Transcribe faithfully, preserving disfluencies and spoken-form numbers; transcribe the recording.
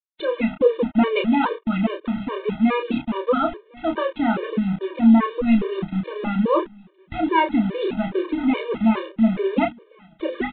Trong việc khôi phục ban lãnh đạo của Đảng Cộng sản Việt Nam bị phá vỡ sau phong trào năm một nghìn chín trăm ba mươi đến một nghìn chín trăm ba mươi mốt, tham gia chuẩn bị và tổ chức đại hội Đảng lần thứ nhất, chậm khắc